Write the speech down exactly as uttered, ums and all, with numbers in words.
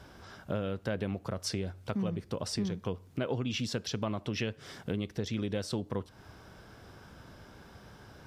té demokracie. Takhle hmm. bych to asi hmm. řekl. Neohlíží se třeba na to, že někteří lidé jsou proti